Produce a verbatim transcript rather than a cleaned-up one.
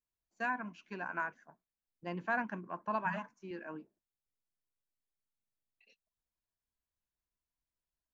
سعر مشكله انا عارفه، لان فعلا كان بيبقى الطلب عليها كتير قوي.